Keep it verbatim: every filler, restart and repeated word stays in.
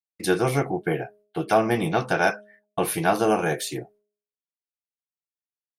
El catalitzador es recupera, totalment inalterat, al final de la reacció.